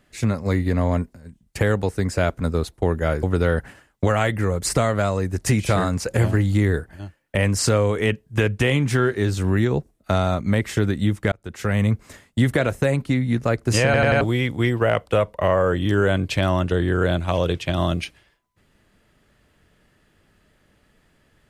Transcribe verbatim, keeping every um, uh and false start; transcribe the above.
Unfortunately, you know, and terrible things happen to those poor guys over there where I grew up, Star Valley, the Tetons, sure. every yeah. year. Yeah. And so it the danger is real. Uh, make sure that you've got the training. You've got a thank you you'd like to say? Yeah, we, we wrapped up our year-end challenge, our year-end holiday challenge.